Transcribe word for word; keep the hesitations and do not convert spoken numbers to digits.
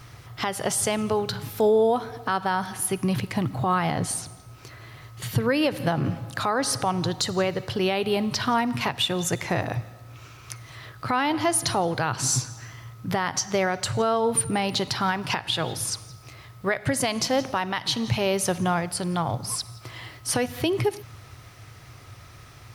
has assembled four other significant choirs. Three of them corresponded to where the Pleiadian time capsules occur. Kryon has told us that there are twelve major time capsules, represented by matching pairs of nodes and nulls. So think of